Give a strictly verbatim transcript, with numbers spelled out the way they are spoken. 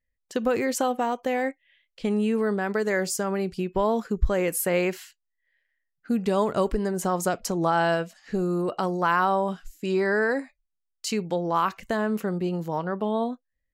to put yourself out there? Can you remember there are so many people who play it safe, who don't open themselves up to love, who allow fear to block them from being vulnerable?